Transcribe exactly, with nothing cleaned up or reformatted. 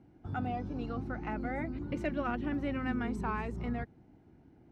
American Eagle forever, except a lot of times they don't have my size and they're